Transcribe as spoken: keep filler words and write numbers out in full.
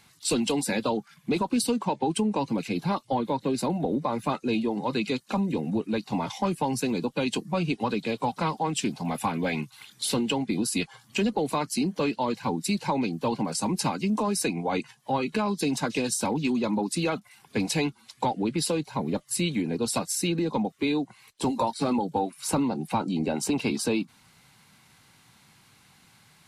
信中寫道，美國必須確保中國同埋其他外國對手冇辦法利用我哋嘅金融活力同埋開放性嚟到繼續威脅我哋嘅國家安全同埋繁榮。信中表示，進一步發展對外投資透明度同埋審查應該成為外交政策嘅首要任務之一，並稱國會必須投入資源嚟到實施呢一個目標。中國商務部新聞發言人星期四